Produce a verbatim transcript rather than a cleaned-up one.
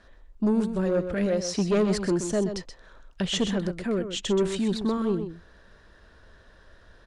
Moved by your prayers, he gave his consent. I should have the courage to refuse mine.